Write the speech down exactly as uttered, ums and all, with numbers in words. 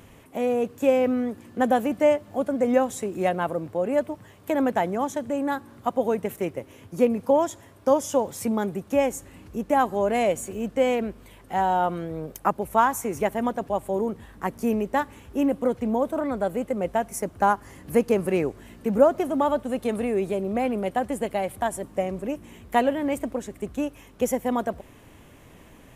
ε, και να τα δείτε όταν τελειώσει η ανάβρωμη πορεία του και να μετανιώσετε ή να απογοητευτείτε. Γενικώς, τόσο σημαντικές είτε αγορές, είτε ε, αποφάσεις για θέματα που αφορούν ακίνητα, είναι προτιμότερο να τα δείτε μετά τις επτά Δεκεμβρίου. Την πρώτη εβδομάδα του Δεκεμβρίου, οι γεννημένοι μετά τις δεκαεπτά Σεπτέμβρη, καλό είναι να είστε προσεκτικοί και σε θέματα